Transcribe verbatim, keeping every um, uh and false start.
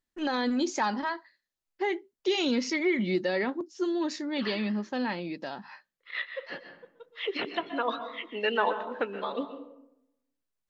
那你想它，它电影是日语的，然后字幕是瑞典语和芬兰语的。你大脑，你的脑子很忙。